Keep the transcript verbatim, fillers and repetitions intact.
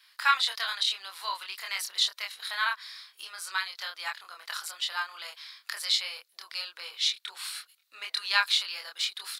כמה שיותר אנשים לבוא ולהיכנס ולשתף וכן הלאה. עם הזמן יותר דייקנו גם את החזון שלנו לכזה שדוגל בשיתוף מדויק של ידע, בשיתוף